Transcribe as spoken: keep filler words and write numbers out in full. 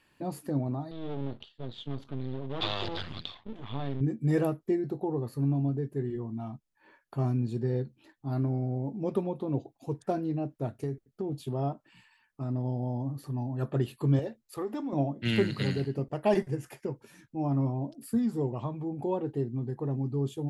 ナス点はないような気がしますかね。割ああ、なるほど。と、はい、ね狙っているところがそのまま出てるような感じで、あの、もともとの発端になった血糖値は、あの、その、やっぱり低め、それでもうん、う人に比べん。ると高いですけど、もうあの、膵臓が半分壊れているので、これはもうどうしようも